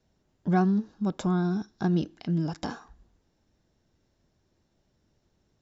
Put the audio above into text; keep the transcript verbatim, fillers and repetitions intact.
Ram Manohar Amit and Lata